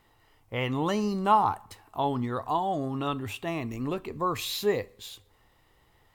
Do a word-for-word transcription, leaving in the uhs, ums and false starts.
And lean not on your own understanding. Look at verse six.